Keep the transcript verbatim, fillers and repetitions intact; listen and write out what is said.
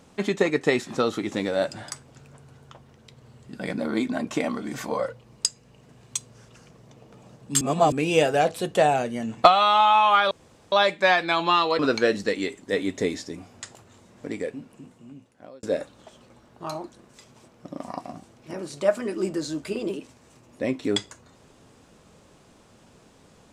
Why don't you take a taste and tell us what you think of that? You're like, I've never eaten on camera before. Mamma mia, that's Italian. Oh, I like that. Now, Mom, what are the veg that you that you're tasting? What do you got? How is that? Well, oh. That was definitely the zucchini. Thank you.